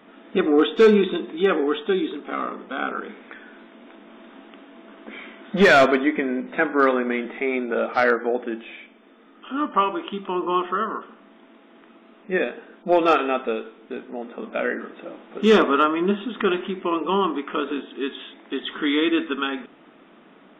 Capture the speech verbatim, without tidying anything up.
Yeah, but we're still using yeah, but we're still using power of the battery. Yeah, but you can temporarily maintain the higher voltage. It'll probably keep on going forever. Yeah. Well, not not the, the well until the battery runs out. But yeah, but I mean, this is going to keep on going because it's it's it's created the mag.